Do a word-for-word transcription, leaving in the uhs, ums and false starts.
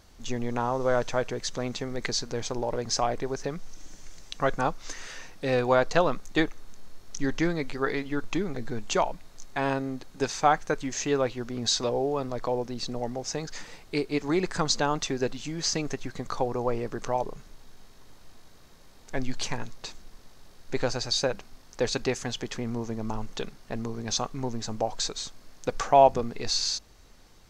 Junior now, the way I try to explain to him, because there's a lot of anxiety with him right now, uh, where I tell him, dude, you're doing a great, you're doing a good job, and the fact that you feel like you're being slow and like all of these normal things, it, it really comes down to that you think that you can code away every problem, and you can't, because as I said, there's a difference between moving a mountain and moving a, moving some boxes. The problem is